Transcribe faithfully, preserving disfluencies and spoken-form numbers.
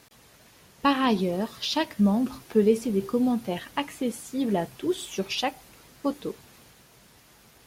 Par ailleurs, chaque membre peut laisser des commentaires accessibles à tous sur chaque photo.